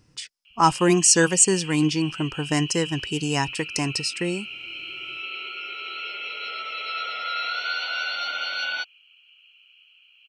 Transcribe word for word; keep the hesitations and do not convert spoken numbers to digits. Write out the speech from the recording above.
offering services ranging from preventive and pediatric dentistry,